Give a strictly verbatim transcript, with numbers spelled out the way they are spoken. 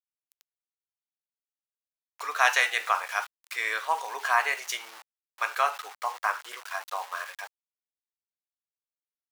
คุณลูกค้าใจเย็นก่อนนะครับคือห้องของลูกค้าเนี่ยจริงๆมันก็ถูกต้องตามที่ลูกค้าจองมานะครับ